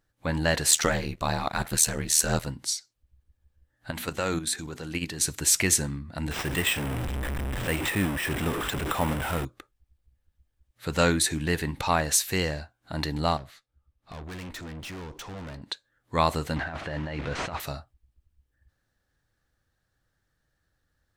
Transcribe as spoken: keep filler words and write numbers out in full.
when led astray by our adversary's servants. And for those who were the leaders of the schism and the sedition, they too should look to the common hope. For those who live in pious fear and in love are willing to endure torment rather than have their neighbour suffer.